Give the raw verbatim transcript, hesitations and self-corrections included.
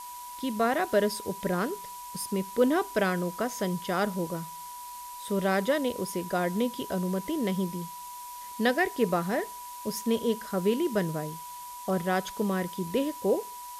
कि बारह बरस उपरांत उसमें पुनः प्राणों का संचार होगा, सो राजा ने उसे गाड़ने की अनुमति नहीं दी। नगर के बाहर उसने एक हवेली बनवाई और राजकुमार की देह को